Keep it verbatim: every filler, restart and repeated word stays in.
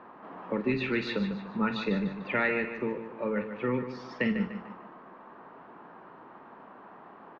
For this reason, Maciel tried to overthrow Senna.